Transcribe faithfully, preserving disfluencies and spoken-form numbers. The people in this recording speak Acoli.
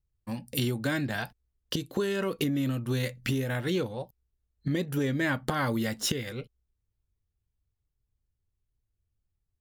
I Uganda kikwero I nino dwe piero aryo me dwe me apar wi acel